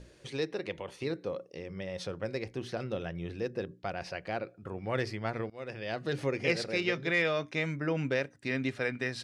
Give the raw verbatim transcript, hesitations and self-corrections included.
Newsletter, que por cierto, eh, me sorprende que esté usando la newsletter para sacar rumores y más rumores de Apple, porque es que repente... yo creo que en Bloomberg tienen diferentes